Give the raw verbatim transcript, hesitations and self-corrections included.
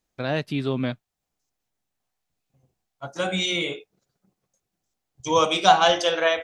रहा है चीजों में। मतलब ये जो अभी का हाल चल रहा है